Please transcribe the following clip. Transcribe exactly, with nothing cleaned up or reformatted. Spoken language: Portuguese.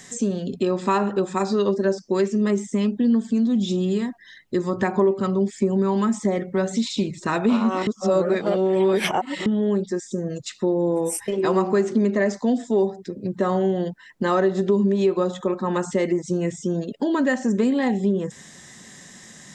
Sim, eu faço, eu faço outras coisas, mas sempre no fim do dia eu vou estar colocando um filme ou uma série pra eu assistir, sabe? Eu, Aham. eu, eu muito assim, tipo, é uma Sim. coisa que me traz conforto. Então, na hora de dormir, eu gosto de colocar uma sériezinha assim, uma dessas bem levinhas,